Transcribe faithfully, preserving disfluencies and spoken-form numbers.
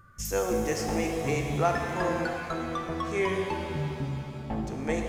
So just make a black hole here to make